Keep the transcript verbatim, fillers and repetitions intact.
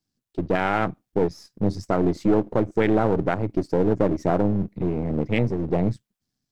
que ya pues nos estableció cuál fue el abordaje que ustedes les realizaron eh, en emergencias. Ya en,